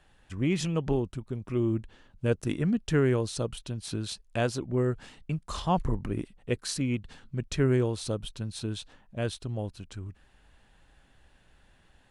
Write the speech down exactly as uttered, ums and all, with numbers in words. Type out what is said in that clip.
It's reasonable to conclude that the immaterial substances, as it were, incomparably exceed material substances as to multitude.